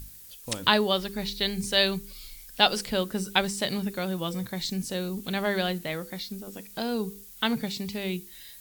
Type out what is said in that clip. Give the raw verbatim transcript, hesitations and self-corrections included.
I was a Christian, so that was cool because I was sitting with a girl who wasn't a Christian. So whenever I realized they were Christians, I was like, oh, I'm a Christian too.